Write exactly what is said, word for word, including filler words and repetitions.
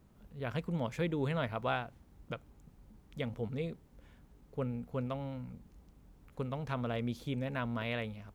อยากให้คุณหมอช่วยดูให้หน่อยครับว่าแบบอย่างผมนี่ควรควรต้องคุณต้องทำอะไรมีครีมแนะนำไหมอะไรเงี้ยครับ